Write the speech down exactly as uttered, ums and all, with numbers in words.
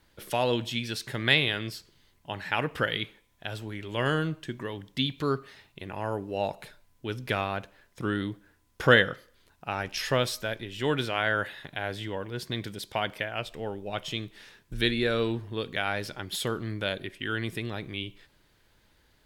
follow Jesus' commands on how to pray as we learn to grow deeper in our walk with God through prayer. I trust that is your desire as you are listening to this podcast or watching the video. Look, guys, I'm certain that if you're anything like me,